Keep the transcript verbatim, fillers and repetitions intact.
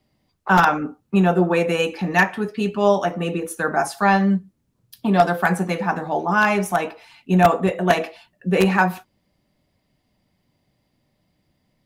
um, you know, the way they connect with people, like maybe it's their best friend, you know, their friends that they've had their whole lives. Like, you know, they, like they have